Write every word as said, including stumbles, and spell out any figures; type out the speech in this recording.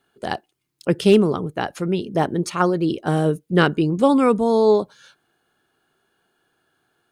that, or came along with that for me, that mentality of not being vulnerable,